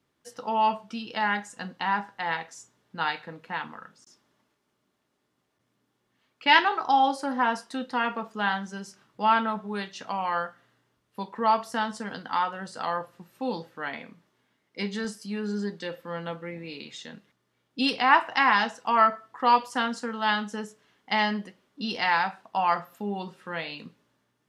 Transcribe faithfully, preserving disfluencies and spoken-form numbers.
of D X and F X Nikon cameras. Canon also has two types of lenses, one of which are for crop sensor and others are for full frame. It just uses a different abbreviation. E F S are crop sensor lenses and E F are full frame